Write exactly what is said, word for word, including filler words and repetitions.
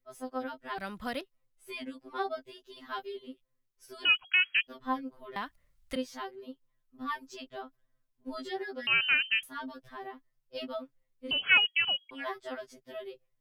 ଦଶକର ପ୍ରାରମ୍ଭରେ ସେ ରୁକ୍ମାବତୀ କି ହାବେଲି, ସୁରଭାନ ଘୋଡ଼ା, ତ୍ରିଶାଗ୍ନି, ଭାଞ୍ଚିଟ, ଭୁଜନଗରୀ, ସାବଥାରା ଏବଂ କଳା ଚଳଚ୍ଚିତ୍ରରେ